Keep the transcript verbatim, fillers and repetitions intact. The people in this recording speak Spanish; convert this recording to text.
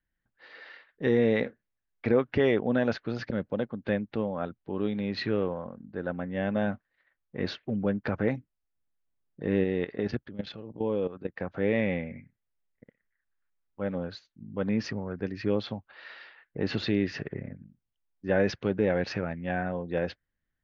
Eh, Creo que una de las cosas que me pone contento al puro inicio de la mañana es un buen café. Eh, ese primer sorbo de café, bueno, es buenísimo, es delicioso. Eso sí, se- ya después de haberse bañado, ya